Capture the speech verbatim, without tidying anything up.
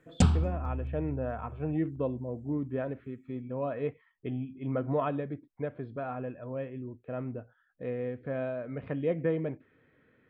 كده علشان علشان يفضل موجود يعني في في اللي هو ايه ال- المجموعه اللي هي بتتنافس بقى على الاوائل والكلام ده. إيه، فمخلياك دايما